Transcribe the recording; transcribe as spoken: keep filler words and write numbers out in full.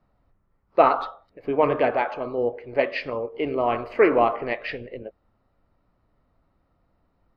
But if we want to go back to a more conventional inline three-wire connection in the